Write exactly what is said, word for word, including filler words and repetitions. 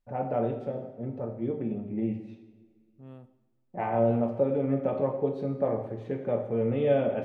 هتعدي على اتش ار انترفيو بالانجليزي. مم. يعني نفترض ان انت هتروح كول سنتر في الشركه الفلانيه